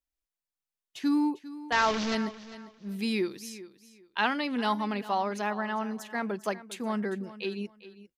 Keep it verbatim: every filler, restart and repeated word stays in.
two thousand views. I don't even know how many followers I have right now on Instagram, but it's like two hundred eighty